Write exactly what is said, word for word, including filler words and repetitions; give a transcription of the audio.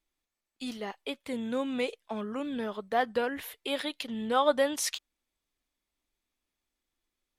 Il a été nommé en l'honneur d'Adolf Erik Nordenskiöld.